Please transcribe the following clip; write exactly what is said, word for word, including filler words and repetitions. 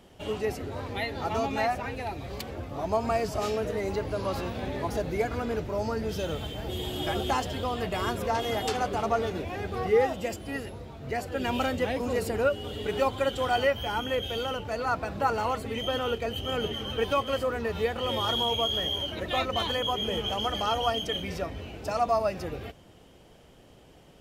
మమ్మమ్మాయి song గురించి నేను ఏం చెప్తాను బాసు, ఒకసారి థియేటర్లో మీరు ప్రోమోలు చూశారు, ఫంటాస్టిక్గా ఉంది. డ్యాన్స్ కానీ ఎక్కడా తడబడలేదు. ఏది జస్ట్ జస్ట్ నెంబర్ అని చెప్పి ప్రూవ్ చేశాడు. ప్రతి ఒక్కరు చూడాలి. ఫ్యామిలీ, పిల్లలు, పిల్ల పెద్ద లవర్స్, విడిపోయిన వాళ్ళు, కలిసిపోయిన వాళ్ళు ప్రతి ఒక్కరు చూడండి. థియేటర్లో మారుమోగిపోతున్నాయి, రికార్డులు బద్దలైపోతున్నాయి. తమ్ముడు బాగా వాయించాడు, బీజం చాలా బాగా వాయించాడు.